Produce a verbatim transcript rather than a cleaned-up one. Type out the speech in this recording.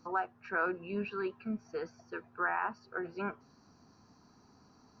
electrode usually consists of brass or zinc